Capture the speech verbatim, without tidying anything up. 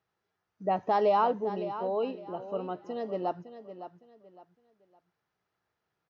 Da tale album in poi la formazione della